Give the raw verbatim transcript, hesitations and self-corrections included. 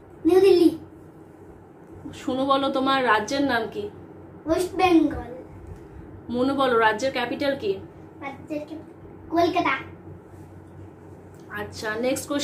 New Delhi. শুনো বলো তোমার রাজ্যের নাম কি? ওয়েস্ট বেঙ্গল। মনু বলো রাজ্যের ক্যাপিটাল কি? রাজ্যের কলকাতা। আচ্ছা নেক্সট কোশ্চেন।